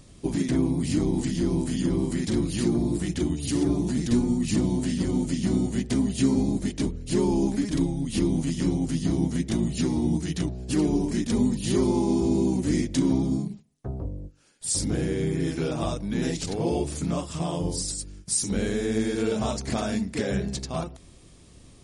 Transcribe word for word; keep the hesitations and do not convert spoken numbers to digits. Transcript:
S'Mädel hat nicht Hof noch Haus, S'Mädel hat kein Geld, hat